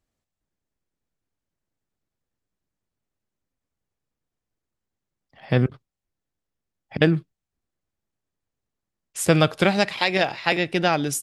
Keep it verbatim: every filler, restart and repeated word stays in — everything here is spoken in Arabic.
حلو. حلو. استنى اقترح لك حاجة حاجة كده على